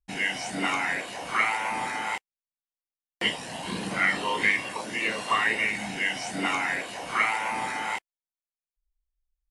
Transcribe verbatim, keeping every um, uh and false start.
This night, I will be fighting this night.